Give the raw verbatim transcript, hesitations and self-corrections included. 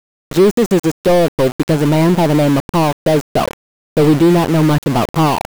Jesus is historical because a man by the name of Paul says so, though we do not know much about Paul.